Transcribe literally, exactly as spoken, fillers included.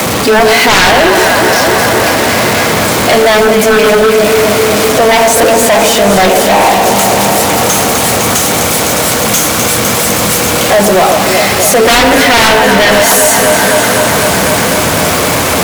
you'll have, and then do the next section like that as well. So now you have this